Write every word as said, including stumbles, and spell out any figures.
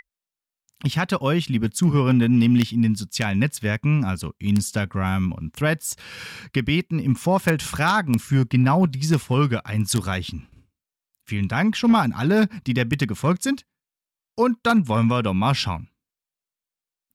Ich hatte euch, liebe Zuhörenden, nämlich in den sozialen Netzwerken, also Instagram und Threads, gebeten, im Vorfeld Fragen für genau diese Folge einzureichen. Vielen Dank schon mal an alle, die der Bitte gefolgt sind. Und dann wollen wir doch mal schauen.